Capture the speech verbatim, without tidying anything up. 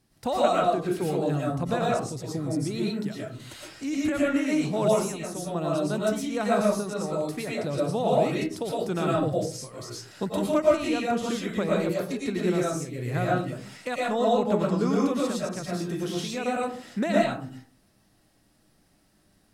tar allt utifrån en tabellspositionsvinkel. I Premier League har sensommaren som den tidiga höstens lag tveklöst varit Tottenham Hotspurs. De toppar P L på tjugo poäng efter ytterligare en seger i helgen. ett noll borta mot Luton känns kanske lite forcerad, men